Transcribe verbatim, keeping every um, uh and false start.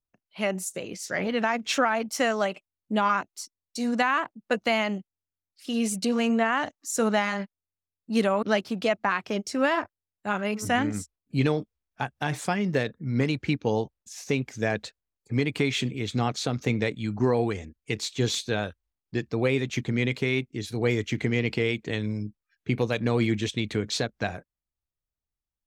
headspace, right? And I've tried to like not do that, but then he's doing that. So then, you know, like you get back into it. That makes mm-hmm. sense. You know, I, I find that many people think that communication is not something that you grow in. It's just uh, that the way that you communicate is the way that you communicate, and people that know you just need to accept that.